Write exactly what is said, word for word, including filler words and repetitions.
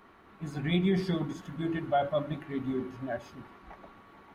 is a radio show distributed by Public Radio International.